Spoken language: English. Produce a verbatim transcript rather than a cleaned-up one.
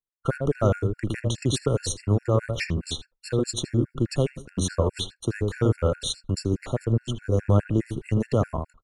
Carlo begins his first in all directions, so as to betake themselves to their coverts and to the caverns where they might live in the dark.